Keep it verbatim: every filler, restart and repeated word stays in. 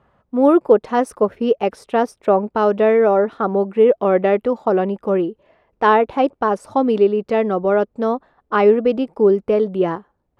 মোৰ কোঠাছ coffee extra strong পাউদাৰৰ সামগ্ৰীৰ অৰ্ডাৰটো সলনি কৰি তাৰ ঠাইত পাঁচ শ মিলি লিটাৰ নৱৰত্ন আয়ুৰ্বেদিক কুল তেল দিয়া।